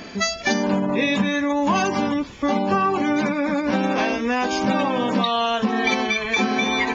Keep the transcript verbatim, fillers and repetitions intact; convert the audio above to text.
If it wasn't for powder and that straw